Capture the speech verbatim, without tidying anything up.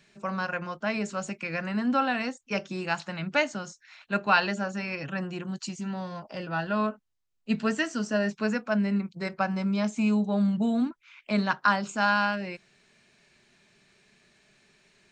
de forma remota y eso hace que ganen en dólares y aquí gasten en pesos, lo cual les hace rendir muchísimo el valor. Y pues eso, o sea, después de pandem- de pandemia sí hubo un boom en la alza de